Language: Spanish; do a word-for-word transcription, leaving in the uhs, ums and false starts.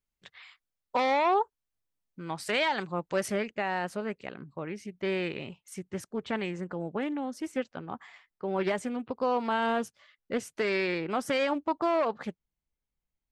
O no sé, a lo mejor puede ser el caso de que a lo mejor y si te, si te escuchan y dicen como, bueno, sí es cierto, ¿no? Como ya siendo un poco más, este, no sé, un poco